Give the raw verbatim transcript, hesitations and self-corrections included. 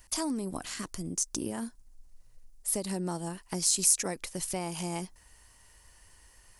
"Tell me what happened, dear," said her mother as she stroked the fair hair.